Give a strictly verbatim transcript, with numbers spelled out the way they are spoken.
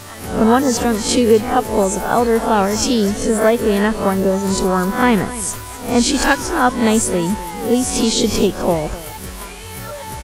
When one has drunk two good cupfuls of elderflower tea, 'tis likely enough one goes into warm climates. And she tucked him up nicely. These teas should take cold.